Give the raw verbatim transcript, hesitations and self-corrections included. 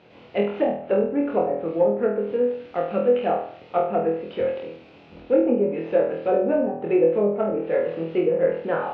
except those required for war purposes, or public health, or public security. We can give you service, but it will have to be the full party service in Cedarhurst now.